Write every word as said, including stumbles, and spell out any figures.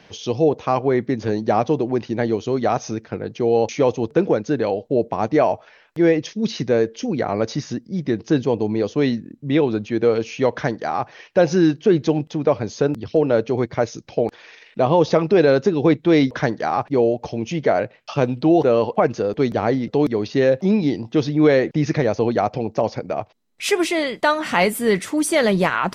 时候它会变成牙周的问题，那有时候牙齿可能就需要做根管治疗或拔掉。因为初期的蛀牙呢，其实一点症状都没有，所以没有人觉得需要看牙。但是最终蛀到很深以后呢，就会开始痛。然后相对的，这个会对看牙有恐惧感，很多的患者对牙医都有一些阴影，就是因为第一次看牙的时候牙痛造成的。是不是当孩子出现了牙